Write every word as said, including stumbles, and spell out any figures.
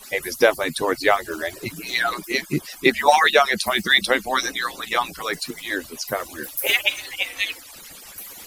Abe is definitely towards younger. And, you know, if, if you are young at twenty-three and twenty-four, then you're only young for like two years. It's kind of weird. And, and, and